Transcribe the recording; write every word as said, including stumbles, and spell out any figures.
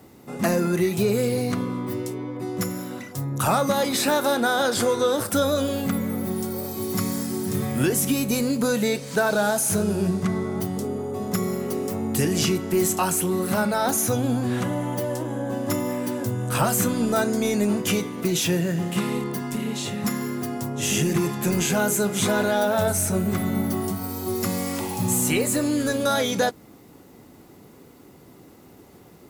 Әуреге қалайша ғана жолықтың, өзгеден бөлек дарасың, тіл жетпес асыл ғанасың. Қасымнан менің кетпеші, жүректің жазып жарасын. Сезімнің айда